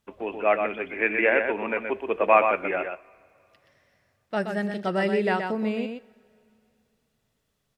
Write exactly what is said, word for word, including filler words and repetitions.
Coast guard ने उसे घेर लिया है तो उन्होंने खुद को तबाह कर दिया। पाकिस्तान के कबायली इलाकों में